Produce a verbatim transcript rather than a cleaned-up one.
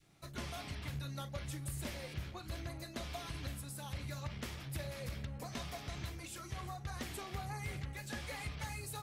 Not what you say. We're living in the violent society. Well, let me show you a better way. Get your game face up.